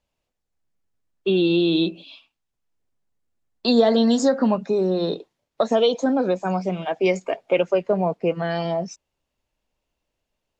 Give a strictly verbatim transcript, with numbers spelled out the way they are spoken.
Y, y al inicio como que, o sea, de hecho nos besamos en una fiesta, pero fue como que más,